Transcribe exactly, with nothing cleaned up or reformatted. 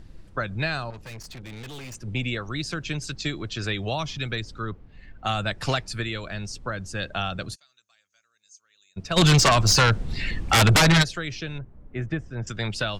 spread now thanks to the Middle East Media Research Institute, which is a Washington-based group uh, that collects video and spreads it, uh, that was founded by a veteran Israeli intelligence officer. Uh, the Biden administration is distancing themselves